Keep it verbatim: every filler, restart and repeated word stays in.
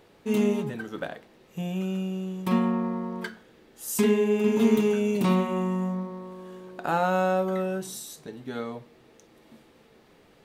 E, then move it back. E, C, I was, then you go